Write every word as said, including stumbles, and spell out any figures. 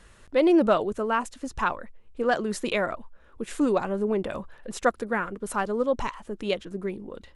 Bending the bow with the last of his power, he let loose the arrow, which flew out of the window and struck the ground beside a little path at the edge of the greenwood.